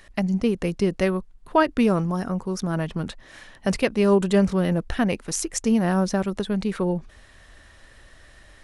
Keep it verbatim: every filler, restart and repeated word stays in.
And indeed they did. They were quite beyond my uncle's management, and kept the older gentleman in a panic for sixteen hours out of the twenty-four.